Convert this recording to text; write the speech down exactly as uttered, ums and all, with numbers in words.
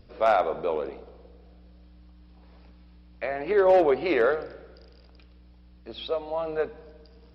survivability. And here over here is someone that